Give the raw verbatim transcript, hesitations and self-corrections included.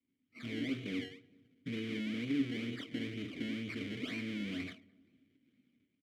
However, there were many widespread recordings of the phenomena.